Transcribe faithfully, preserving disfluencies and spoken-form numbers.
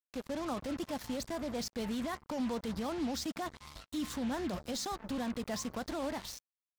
que fuera una auténtica fiesta de despedida con botellón, música y fumando, eso durante casi cuatro horas.